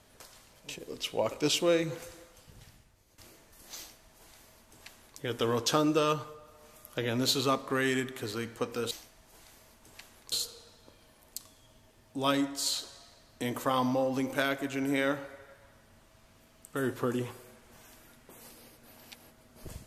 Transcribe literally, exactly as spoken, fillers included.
Okay, let's walk this way. You got the rotunda. Again, this is upgraded because they put this lights and crown molding package in here. Very pretty.